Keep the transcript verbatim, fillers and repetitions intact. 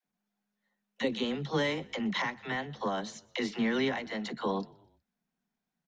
The gameplay in "Pac-Man Plus" is nearly identical.